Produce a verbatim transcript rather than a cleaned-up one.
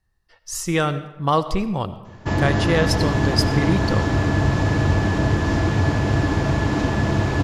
sian maltimon kaj ĉeeston de spirito.